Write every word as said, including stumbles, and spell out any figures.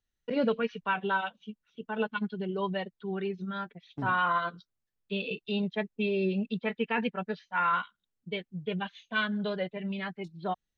periodo poi si parla, si, si parla tanto dell'overtourism che Mm. sta e- e in certi, in certi casi proprio sta de- devastando determinate zone